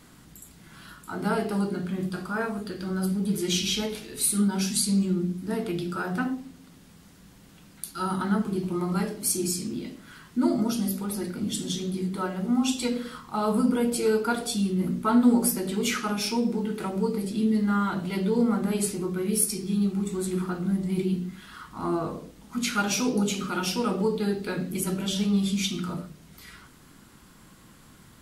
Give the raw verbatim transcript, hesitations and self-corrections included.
А да, это вот, например, такая вот, это у нас будет защищать всю нашу семью. Да, это Геката. Она будет помогать всей семье. Ну, можно использовать, конечно же, индивидуально. Вы можете выбрать картины. Панно, кстати, очень хорошо будут работать именно для дома, да, если вы повесите где-нибудь возле входной двери. Очень хорошо, очень хорошо работают изображения хищников.